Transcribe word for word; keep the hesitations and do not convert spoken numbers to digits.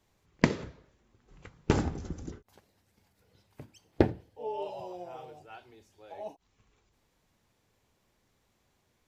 Oh, how is that mislead? Oh.